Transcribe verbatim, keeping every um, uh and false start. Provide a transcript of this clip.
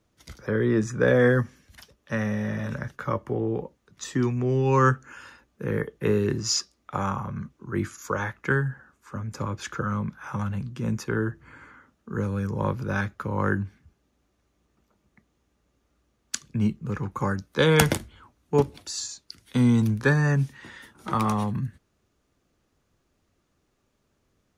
There he is there. And a couple, two more. There is um, Refractor from Topps Chrome, Allen and Ginter. Really love that card. Neat little card there. Whoops. And then um,